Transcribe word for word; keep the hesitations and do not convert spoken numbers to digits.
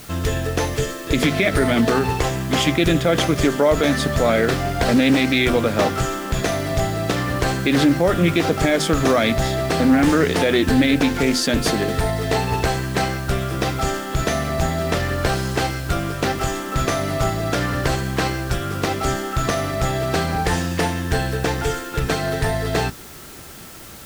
If you can't remember, you should get in touch with your broadband supplier and they may be able to help. It is important you get the password right and remember that it may be case sensitive.